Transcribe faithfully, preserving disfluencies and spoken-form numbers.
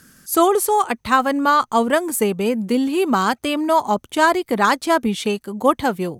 સોળસો અઠ્ઠાવનમાં ઔરંગઝેબે દિલ્હીમાં તેમનો ઔપચારિક રાજ્યાભિષેક ગોઠવ્યો.